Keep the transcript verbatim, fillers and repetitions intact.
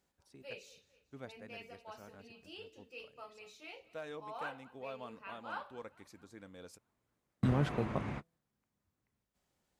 Siitä hyvästä energiasta saadaan sitten polttoaineeseen. Tämä ei ole mikään niin kuin aivan, aivan tuore keksintö siinä mielessä. Mas kumpa.